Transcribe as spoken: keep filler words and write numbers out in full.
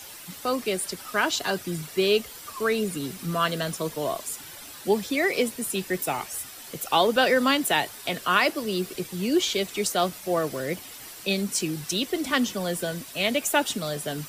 focus to crush out these big, crazy, monumental goals? Well, here is the secret sauce. It's all about your mindset. And I believe if you shift yourself forward into deep intentionalism and exceptionalism,